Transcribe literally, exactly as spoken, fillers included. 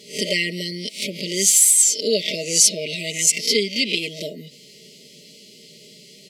där man från polis och åklagares håll har en ganska tydlig bild om